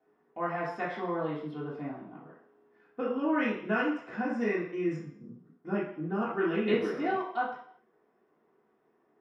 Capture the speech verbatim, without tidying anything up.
or have sexual relations with a family member. But Lori, ninth cousin is, like, not related, It's really. still a